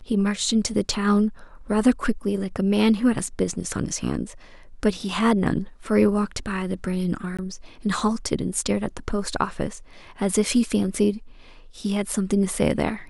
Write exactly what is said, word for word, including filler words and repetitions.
He marched into the town rather quickly, like a man who has business on his hands. But he had none, for he walked by the Brannan Arms and halted and stared at the post office, as if he fancied he had something to say there.